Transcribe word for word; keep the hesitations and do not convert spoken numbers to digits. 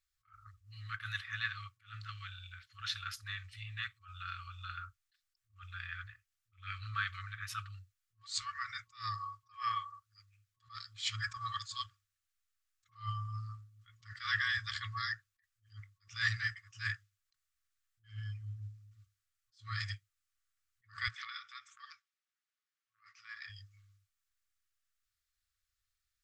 ومكان الحلاقة والكلام ده والفراش الأسنان في هناك ولا ولا ولا يعني ولا هم هيبقوا عاملين حسابهم؟ بص بما إن أنت طبعا الشاليه طبعا واحد صاحبي، فأنت كده جاي داخل معاك يعني هتلاقي هناك هتلاقي اسمها إيه دي؟ مكان حلقات هات في واحد، وهتلاقي